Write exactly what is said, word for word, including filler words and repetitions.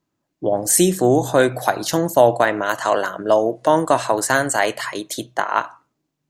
黃師傅去葵涌貨櫃碼頭南路幫個後生仔睇跌打